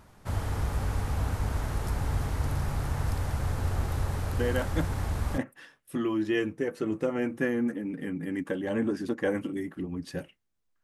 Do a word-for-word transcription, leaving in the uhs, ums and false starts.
Era fluyente absolutamente en, en, en, en italiano y los hizo quedar en ridículo, muy charro.